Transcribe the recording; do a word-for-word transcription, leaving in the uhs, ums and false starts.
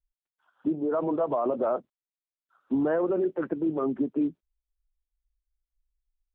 ਵੀ ਮੇਰਾ ਮੁੰਡਾ ਬਾਲਗ ਆ, ਮੈਂ ਉਹਦੇ ਲਈ ਟਿਕਟ ਦੀ ਮੰਗ ਕੀਤੀ,